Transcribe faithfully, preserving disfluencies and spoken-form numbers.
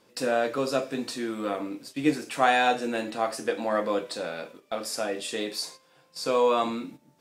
It uh, goes up into, um, it begins with triads and then talks a bit more about uh, outside shapes. So um,